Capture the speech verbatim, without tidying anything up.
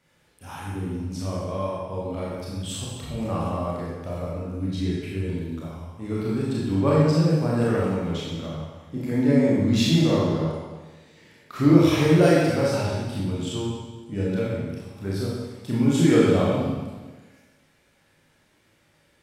야, 이거 인사가 뭔가 좀 소통을 안 하겠다라는 의지의 표현인가? 이거 도대체 누가 인사에 관여를 하는 것인가? 이 굉장히 의심이 가고요. 그 하이라이트가 사실 김문수 위원장입니다. 그래서 김문수 위원장은